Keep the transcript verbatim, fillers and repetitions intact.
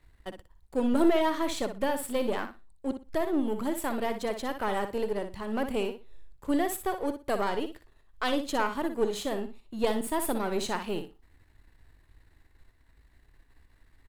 कुंभमेळा हा शब्द असलेल्या उत्तर मुघल साम्राज्याच्या काळातील ग्रंथांमध्ये खुलस्त उत तवारीख आणि चाहर गुलशन यांचा समावेश आहे.